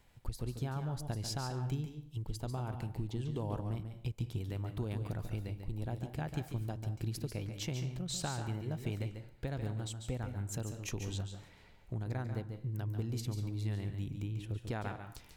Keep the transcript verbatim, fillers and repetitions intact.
Questo richiamo a stare saldi in questa barca in cui Gesù dorme e ti chiede: ma tu hai ancora fede? Quindi radicati e fondati in Cristo, che è il centro, saldi nella fede per avere una speranza rocciosa. Una grande, una bellissima condivisione di, di Suor Chiara